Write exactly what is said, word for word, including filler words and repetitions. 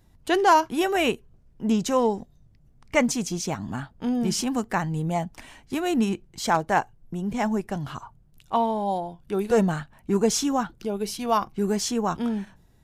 真的，因为你就跟自己讲嘛，嗯，你幸福感里面，因为你晓得明天会更好。哦，有一个对吗？有个希望，有个希望，有个希望。嗯，